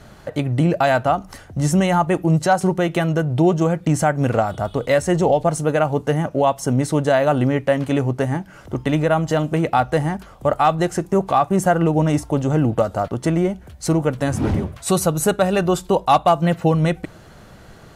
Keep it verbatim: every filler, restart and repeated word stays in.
एक डील आया था जिसमें यहाँ पे उनचास रुपए के अंदर दो जो है टी शर्ट मिल रहा था। तो ऐसे जो ऑफर्स वगैरह होते हैं वो आपसे मिस हो जाएगा, लिमिटेड टाइम के लिए होते हैं। तो टेलीग्राम चैनल पे ही आते हैं और आप देख सकते हो काफ़ी सारे लोगों ने इसको जो है लूटा था। तो चलिए शुरू करते हैं इस वीडियो। सो सबसे पहले दोस्तों आप अपने फ़ोन में